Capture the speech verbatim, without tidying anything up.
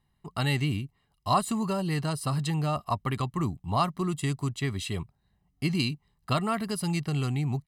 అనేది ఆసువుగా లేదా సహజంగా అప్పటికప్పుడు మార్పులు చేకూర్చే విషయం, ఇది కర్ణాటక సంగీతంలోని ముఖ్య.